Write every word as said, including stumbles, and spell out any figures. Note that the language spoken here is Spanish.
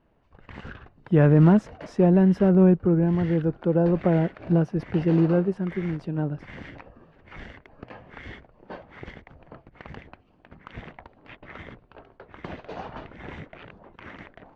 Y además se ha lanzado el programa de doctorado para las especialidades antes mencionadas.